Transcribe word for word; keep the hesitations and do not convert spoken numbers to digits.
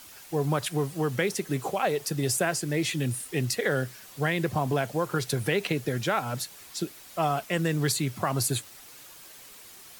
were much were, were basically quiet to the assassination and, and terror rained upon black workers to vacate their jobs, so, uh, and then receive promises